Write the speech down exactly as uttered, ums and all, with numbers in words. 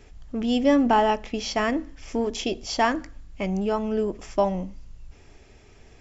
Vivian Balakrishnan Foo Chee San and Yong Lew Foong